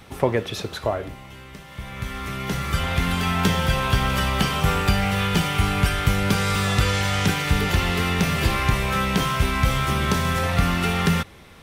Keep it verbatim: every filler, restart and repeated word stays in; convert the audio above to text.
Don't forget to subscribe.